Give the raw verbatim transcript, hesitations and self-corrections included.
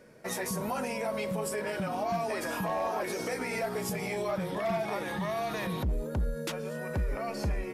Chasing money got me posted in the hallways. Hallways, baby, I can take you out and ride it.